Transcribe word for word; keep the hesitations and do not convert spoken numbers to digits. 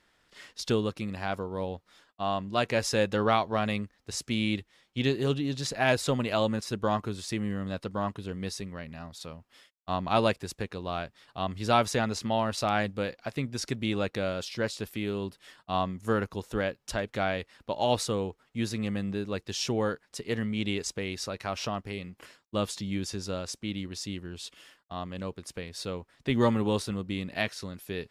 still looking to have a role. Um, like I said, the route running, the speed, he he'll, he'll just add so many elements to the Broncos receiving room that the Broncos are missing right now. So um, I like this pick a lot. Um, he's obviously on the smaller side, but I think this could be like a stretch the field, um, vertical threat type guy, but also using him in the like the short to intermediate space, like how Sean Payton loves to use his uh, speedy receivers um, in open space. So I think Roman Wilson will be an excellent fit